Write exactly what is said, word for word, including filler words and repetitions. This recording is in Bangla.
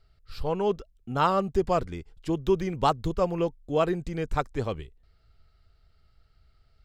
সনদ না আনতে পারলে চোদ্দ দিন বাধ্যতামূলক কোয়ারেন্টিনে থাকতে হবে